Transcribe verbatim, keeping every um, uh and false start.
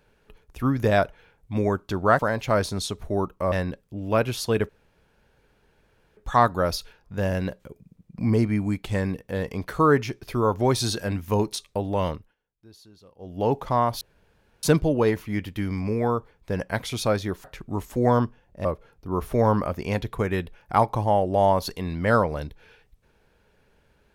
through that more direct franchise and support and legislative progress, then maybe we can uh, encourage through our voices and votes alone. This is a low-cost, simple way for you to do more than exercise your reform of the reform of the antiquated alcohol laws in Maryland.